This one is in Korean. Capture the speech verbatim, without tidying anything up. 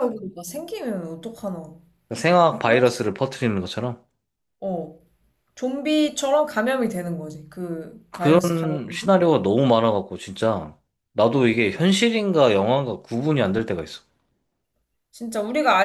가 생기면 어떡하나. 생화학 바이러스를 퍼뜨리는 것처럼 어, 좀비처럼 감염이 되는 거지. 그 바이러스 그런 감염이. 시나리오가 너무 많아갖고 진짜 나도 이게 현실인가 영화인가 구분이 안 될 때가 있어. 진짜 우리가